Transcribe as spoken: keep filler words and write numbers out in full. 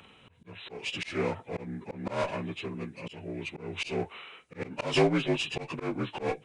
thoughts to share on, on that and the tournament as a whole as well. So, um, as always, lots to talk about. We've got